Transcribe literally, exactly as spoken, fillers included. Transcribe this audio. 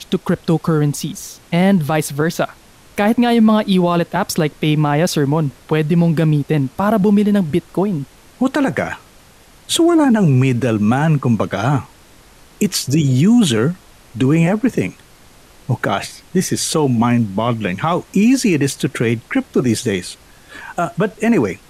to cryptocurrencies, and vice versa. Kahit nga yung mga e-wallet apps like PayMaya, Sermon, pwede mong gamitin para bumili ng Bitcoin. O talaga? So wala nang middleman kumbaga. It's the user doing everything. Oh gosh, this is so mind-boggling how easy it is to trade crypto these days. Uh, but anyway,